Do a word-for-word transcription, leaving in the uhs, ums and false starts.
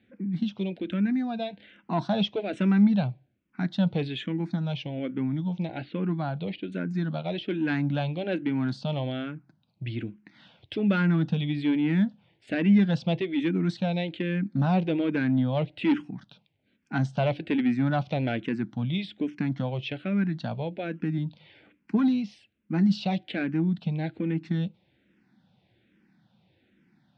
هیچ کدوم کوتاه نمی اومدن. آخرش گفت اصلا من میرم. هرچند پزشکان گفتن نه شما باید بمونی، گفت نه، عصا رو برداشت و زد زیر بغلش و لنگ لنگان از بیمارستان آمد بیرون. تو برنامه تلویزیونیه سریع یه قسمت ویژه درست کردن که مرد ما در نیویورک تیر خورد. از طرف تلویزیون رفتن مرکز پلیس، گفتن که آقا چه خبره، جواب باید بدین. پلیس ولی شک کرده بود که نکنه که